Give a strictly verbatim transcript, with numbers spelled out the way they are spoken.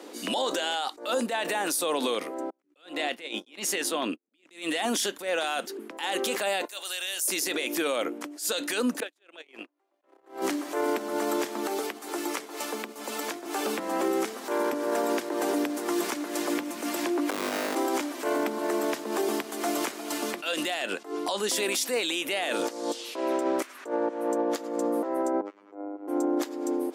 Moda Önder'den sorulur. Önder'de yeni sezon birbirinden şık ve rahat erkek ayakkabıları sizi bekliyor. Sakın kaçırmayın. Önder, alışverişte lider.